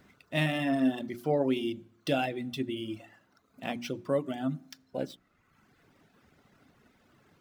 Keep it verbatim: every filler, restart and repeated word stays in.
And before we dive into the actual program, let's